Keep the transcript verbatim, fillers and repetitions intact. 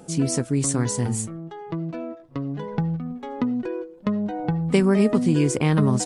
use of resources. They were able to use animals